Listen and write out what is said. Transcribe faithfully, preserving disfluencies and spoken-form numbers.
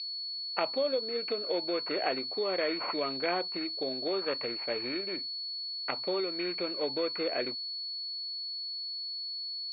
Apollo Milton Obote alikuwa rais wa ngapi kuongoza taifa hili? Apollo Milton Obote alikuwa